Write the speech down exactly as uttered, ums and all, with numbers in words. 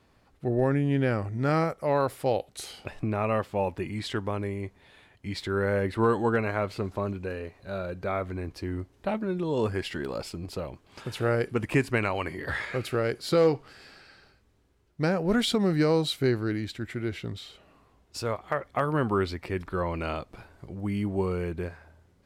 We're warning you now. Not our fault. Not our fault. The Easter Bunny, Easter eggs. We're we're gonna have some fun today, uh, diving into diving into a little history lesson. So that's right. But the kids may not want to hear. That's right. So, Matt, what are some of y'all's favorite Easter traditions? So I, I remember as a kid growing up, we would